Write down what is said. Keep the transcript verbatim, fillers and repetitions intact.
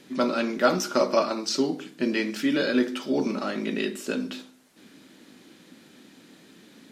man einen Ganzkörperanzug, in den viele Elektroden eingenäht sind.